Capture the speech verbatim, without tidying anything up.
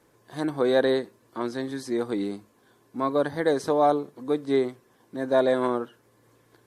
hen hoyare onsensu siye hoye. Magor hede sowal gojje ne dalemor